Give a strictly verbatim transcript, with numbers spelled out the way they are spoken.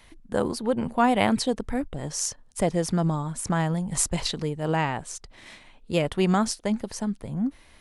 "Those wouldn't quite answer the purpose," said his mamma, smiling, "especially the last. Yet we must think of something.